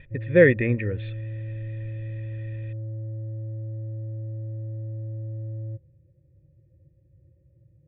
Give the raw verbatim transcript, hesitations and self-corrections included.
It's very dangerous.